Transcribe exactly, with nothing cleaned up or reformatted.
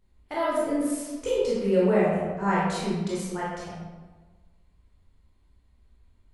and I was instinctively aware that I too disliked him.